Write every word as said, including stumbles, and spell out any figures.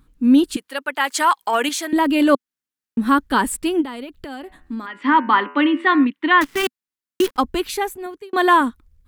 मी चित्रपटाच्या ऑडिशनला गेलो तेव्हा कास्टिंग डायरेक्टर माझा बालपणीचा मित्र असेल ही अपेक्षाच नव्हती मला.